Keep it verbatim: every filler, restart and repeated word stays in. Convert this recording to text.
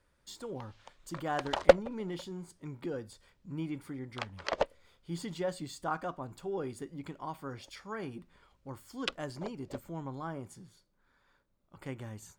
store to gather any munitions and goods needed for your journey. He suggests you stock up on toys that you can offer as trade or flip as needed to form alliances. Okay, guys,